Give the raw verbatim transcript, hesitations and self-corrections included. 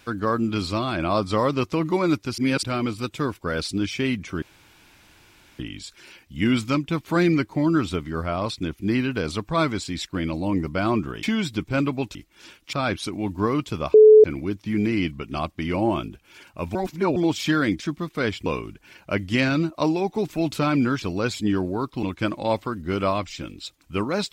or garden design, odds are that they'll go in at the same time as the turf grass and the shade trees. Use them to frame the corners of your house and, if needed, as a privacy screen along the boundary. Choose dependable types that will grow to the height and width you need, but not beyond. Avoid normal sharing to professional load. Again, a local full-time nurse to lessen your workload can offer good options. The rest